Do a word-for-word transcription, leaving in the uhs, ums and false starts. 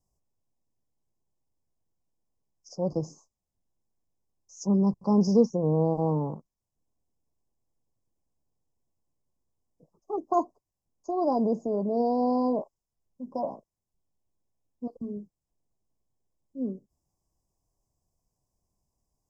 そうです。そんな感じですね。そうなんですよね。だから、うん、うん。